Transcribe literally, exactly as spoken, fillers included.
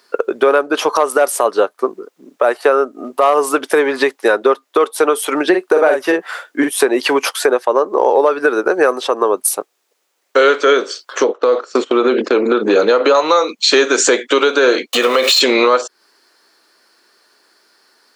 dönemde çok az ders alacaktın. Belki yani daha hızlı bitirebilecektin. Yani dört sene sürmeyecek de belki üç sene, iki buçuk sene falan olabilirdi değil mi? Yanlış anlamadıysan. Evet evet. Çok daha kısa sürede bitebilirdi yani. Ya bir yandan şeye de sektöre de girmek için üniversite